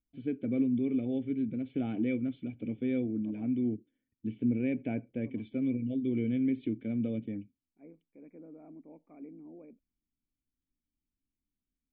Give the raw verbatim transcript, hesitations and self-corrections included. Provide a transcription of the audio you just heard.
ستة بالون دور لو هو فضل بنفس العقليه وبنفس الاحترافيه واللي طبعا. عنده الاستمراريه بتاعت طبعا. كريستيانو رونالدو وليونيل ميسي والكلام دوت يعني. ايوه كده كده ده متوقع عليه ان هو يبقى